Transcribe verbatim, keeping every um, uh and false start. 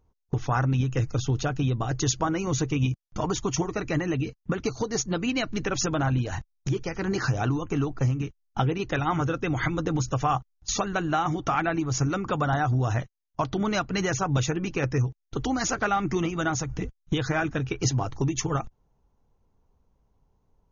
कुफार ने यह कहकर सोचा कि यह बात चिस्पा नहीं हो सकेगी, तो अब इसको छोड़कर कहने लगे बल्कि खुद इस नबी ने अपनी तरफ से बना लिया है। ये कहकर इन्हें ख्याल हुआ कि लोग कहेंगे अगर ये कलाम हजरत मोहम्मद मुस्तफ़ा सल्लल्लाहु ताला अलैहि वसल्लम का बनाया हुआ है और तुम उन्हें अपने जैसा बशर भी कहते हो, तो तुम ऐसा कलाम क्यों नहीं बना सकते। ये ख्याल करके इस बात को भी छोड़ा।